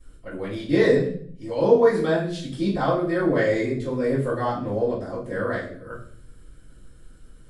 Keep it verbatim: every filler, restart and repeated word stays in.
But when he did, he always managed to keep out of their way until they had forgotten all about their anger.